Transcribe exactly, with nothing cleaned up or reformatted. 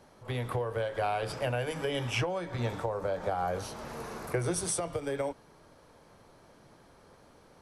being Corvette guys, and I think they enjoy being Corvette guys because this is something they don't